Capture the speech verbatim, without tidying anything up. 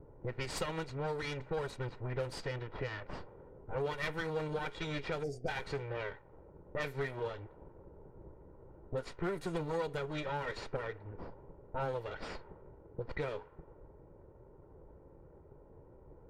If he summons more reinforcements, we don't stand a chance. I want everyone watching each other's backs in there. Everyone. Let's prove to the world that we are Spartans. All of us. Let's go.